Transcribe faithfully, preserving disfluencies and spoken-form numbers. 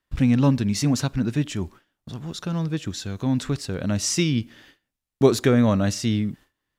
happening in London. You seen what's happened at the vigil? I was like, what's going on at the vigil? So I go on Twitter and I see what's going on. I see